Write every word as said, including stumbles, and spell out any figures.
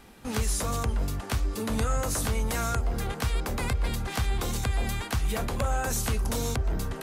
Не сон унес меня, я по стеклу